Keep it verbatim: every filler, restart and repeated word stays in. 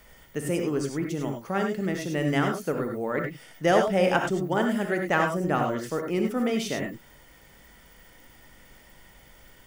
The Saint Louis Regional Crime Commission announced the reward. They'll pay up to one hundred thousand dollars for information